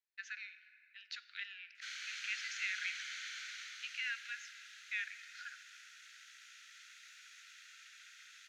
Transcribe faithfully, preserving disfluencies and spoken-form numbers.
es el, el, choco, el, el queso y se derrite. Y queda pues, queda rico.